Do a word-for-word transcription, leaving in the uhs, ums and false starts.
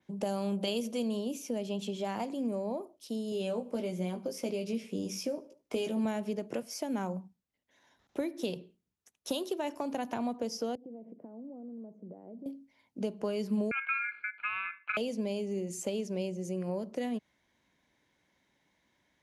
Então, desde o início, a gente já alinhou que eu, por exemplo, seria difícil ter uma vida profissional. Por quê? Quem que vai contratar uma pessoa que vai ficar um ano numa cidade, depois muda seis meses, seis meses em outra?